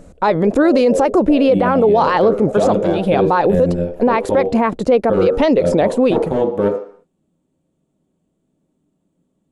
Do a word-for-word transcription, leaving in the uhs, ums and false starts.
I've been through the encyclopedia down to Y looking for something you can't buy with it, and I expect to have to take up the appendix next week.